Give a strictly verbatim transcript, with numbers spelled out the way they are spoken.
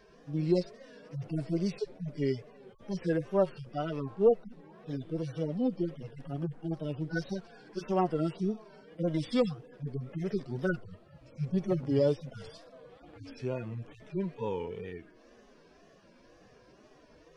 Vivió tan felices porque hace el esfuerzo de pagar la cuota, el profesor mutuo, que también puede para su casa, eso va a tener su revisión de cumplir el contrato, cumplir la actividad de su casa. O sea, mucho tiempo. Eh...